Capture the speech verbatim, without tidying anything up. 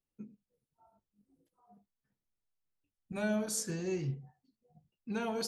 Não, eu sei. Não, eu